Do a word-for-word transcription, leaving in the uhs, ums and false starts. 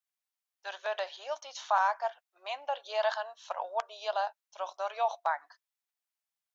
Der wurde hieltyd faker minderjierrigen feroardiele troch de rjochtbank.